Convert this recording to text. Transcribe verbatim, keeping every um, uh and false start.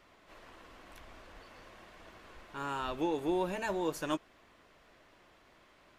हाँ वो वो है ना, वो सनम